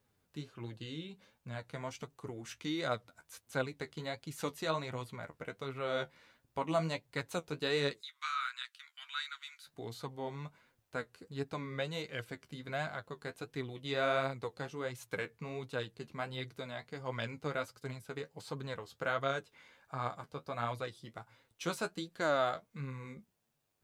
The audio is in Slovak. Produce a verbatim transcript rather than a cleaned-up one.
tých ľudí, nejaké možno krúžky a celý taký nejaký sociálny rozmer, pretože podľa mňa, keď sa to deje iba nejakým onlineovým spôsobom, tak je to menej efektívne, ako keď sa tí ľudia dokážu aj stretnúť, aj keď má niekto nejakého mentora, s ktorým sa vie osobne rozprávať a, a toto naozaj chýba. Čo sa týka mm,